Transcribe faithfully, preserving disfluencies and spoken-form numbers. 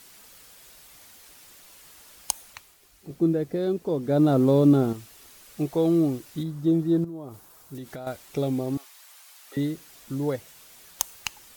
Ukundeke nko Ghana lona nko ngu ijenzie noa lika klamam be lue.